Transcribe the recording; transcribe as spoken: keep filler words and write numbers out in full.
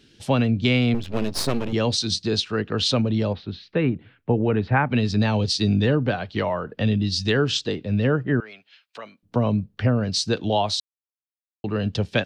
fun and games when it's somebody else's district or somebody else's state. But what has happened is now it's in their backyard and it is their state, and they're hearing from from parents that lost children to fentanyl